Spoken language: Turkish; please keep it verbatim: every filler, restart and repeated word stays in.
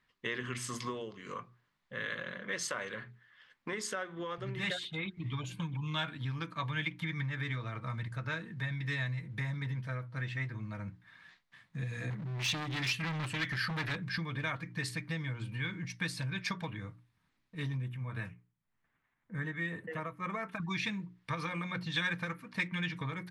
veri hırsızlığı oluyor e, vesaire. Neyse abi bu adamın Bir de hikayesi. şey dostum, bunlar yıllık abonelik gibi mi ne veriyorlardı Amerika'da? Ben bir de yani beğenmediğim tarafları şeydi bunların. Ee, bir şeyi geliştiriyor mu, söylüyor ki şu model, şu modeli artık desteklemiyoruz diyor. üç beş senede çöp oluyor elindeki model. Öyle bir tarafları var da bu işin pazarlama ticari tarafı teknolojik olarak